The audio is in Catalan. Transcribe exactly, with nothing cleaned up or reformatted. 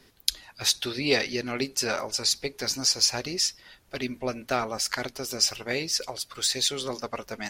Estudia i analitza els aspectes necessaris per implantar les cartes de serveis als processos del departament.